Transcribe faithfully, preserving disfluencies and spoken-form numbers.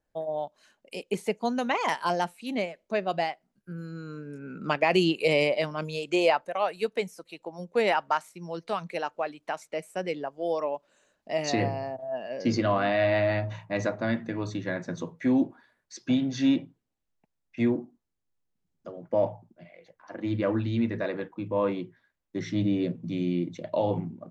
O e e secondo me alla fine poi vabbè, mhmm, magari è è una mia idea, però io penso che comunque abbassi molto anche la qualità stessa del lavoro. Sì. Sì, sì, no, Ehm è è esattamente così, cioè nel senso più spingi, più dopo un po', ehm, cioè arrivi a un limite tale per cui poi decidi di cioè o, mhmm,